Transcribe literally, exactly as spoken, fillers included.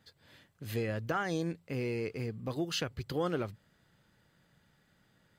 ועדיין ברור שהפתרון אליו